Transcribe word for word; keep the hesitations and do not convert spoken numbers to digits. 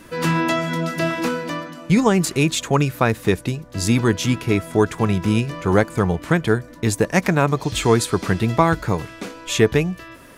Uline's H twenty-five fifty Zebra G K four twenty D direct thermal printer is the economical choice for printing barcode, shipping,